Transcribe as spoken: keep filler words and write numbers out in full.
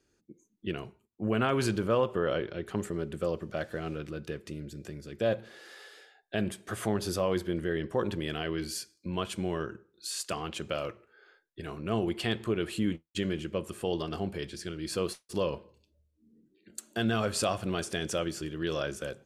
you know, when I was a developer, I, I come from a developer background. I'd led dev teams and things like that. And performance has always been very important to me. And I was much more staunch about, you know, no, we can't put a huge image above the fold on the homepage. It's going to be so slow. And now I've softened my stance, obviously, to realize that